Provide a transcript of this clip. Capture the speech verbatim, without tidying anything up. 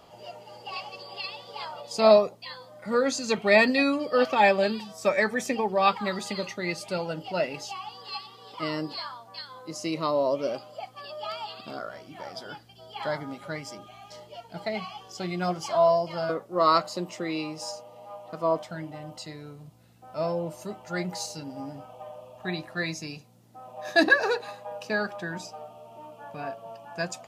So hers is a brand new Earth Island, so every single rock and every single tree is still in place. And you see how all the... Alright, you guys are driving me crazy. Okay, so you notice all the rocks and trees have all turned into, oh, fruit drinks and pretty crazy characters. But that's